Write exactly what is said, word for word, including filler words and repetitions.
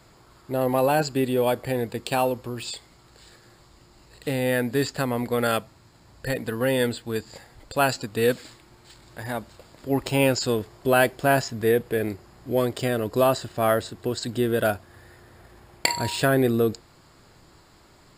Now in my last video I painted the calipers, and this time I'm gonna paint the rims with Plastidip. I have four cans of black Plastidip and one can of Glossifier, supposed to give it a a shiny look